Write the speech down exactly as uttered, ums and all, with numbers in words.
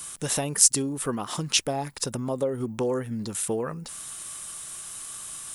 the thanks due from a hunchback to the mother who bore him deformed?